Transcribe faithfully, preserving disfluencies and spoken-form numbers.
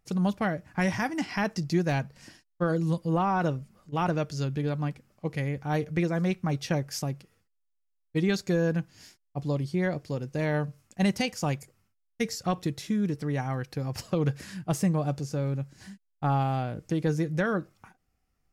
for the most part, I haven't had to do that for a lot of a lot of episodes because I'm like, okay, I because I make my checks like video's good, upload it here, upload it there, and it takes like takes up to two to three hours to upload a single episode, uh, because there are